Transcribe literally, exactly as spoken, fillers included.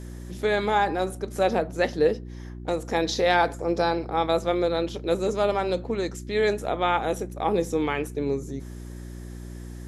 Film halten. Also es gibt es da tatsächlich. Also es ist kein Scherz. Und dann, aber es war mir dann schon, also das war dann mal eine coole Experience, aber es ist jetzt auch nicht so meins, die Musik.